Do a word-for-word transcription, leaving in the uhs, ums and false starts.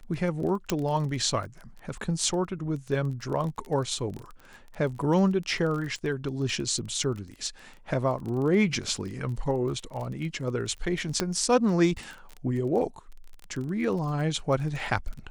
We have worked along beside them, have consorted with them drunk or sober, have grown to cherish their delicious absurdities, have outrageously imposed on each other's patience, and suddenly we awoke to realize what had happened.